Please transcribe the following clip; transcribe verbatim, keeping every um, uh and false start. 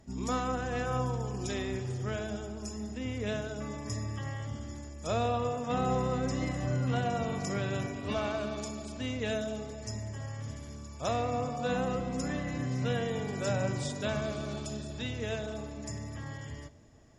My only friend, the end of our elaborate plans, the end of everything that stands, the end.